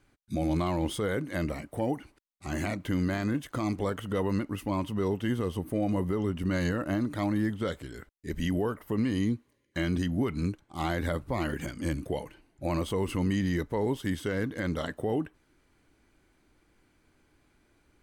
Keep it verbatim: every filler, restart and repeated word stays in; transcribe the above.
Molinaro said, and I quote, "I had to manage complex government responsibilities as a former village mayor and county executive. If he worked for me, and he wouldn't, I'd have fired him," end quote. On a social media post, he said, and I quote,